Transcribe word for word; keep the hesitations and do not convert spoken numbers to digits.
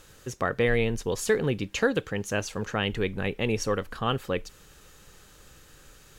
His barbarians will certainly deter the princess from trying to ignite any sort of conflict.